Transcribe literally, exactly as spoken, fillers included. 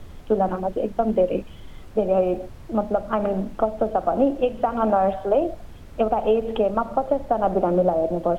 तुलनामा चाहिँ एकदम धेरै धेरै मतलब आई मिन कस्तो छ भने एकजना नर्सले एउटा एज केयरमा पचास जना बिरामीलाई हेर्नुपर्छ